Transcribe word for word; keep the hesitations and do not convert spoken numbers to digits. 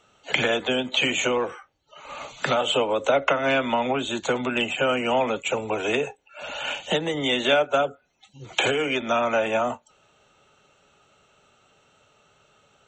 Ledun Tishur, Lasovata Kanga Manguzi Tembulisha Yon Chunguri, and in Yajada Purginana.